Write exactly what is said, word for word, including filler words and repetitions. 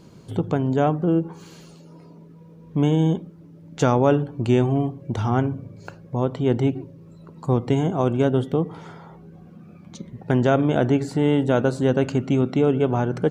तो पंजाब में चावल, गेहूँ, धान बहुत ही अधिक होते हैं और यह दोस्तों पंजाब में अधिक से ज़्यादा से ज़्यादा खेती होती है और यह भारत का